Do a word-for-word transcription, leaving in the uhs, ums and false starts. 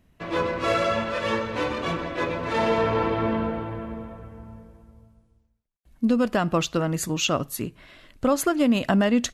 Dobar dan, poštovani slušaoci. Proslavljeni američki